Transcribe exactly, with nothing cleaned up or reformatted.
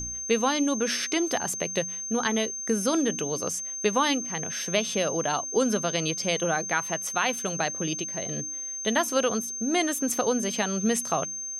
Wir wollen nur bestimmte Aspekte, nur eine gesunde Dosis. Wir wollen keine Schwäche oder Unsouveränität oder gar Verzweiflung bei PolitikerInnen. Denn das würde uns mindestens verunsichern und misstrauen.